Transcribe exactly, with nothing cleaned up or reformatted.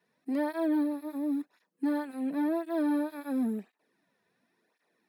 na na na na na na.